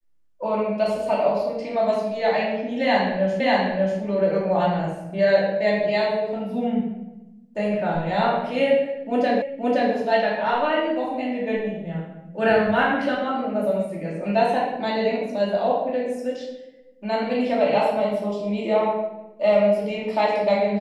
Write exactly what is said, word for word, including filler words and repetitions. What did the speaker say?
Und das ist halt auch so ein Thema, was wir eigentlich nie lernen in der, in der Schule oder irgendwo anders. Wir werden eher so Konsumdenker, ja, okay, Montag, Montag bis Freitag arbeiten, Wochenende gönnt nicht mehr. Oder Markenklamotten oder sonstiges. Und das hat meine Denkensweise auch wieder geswitcht. Und dann bin ich aber erstmal in Social Media ähm, zu dem Kreis gegangen,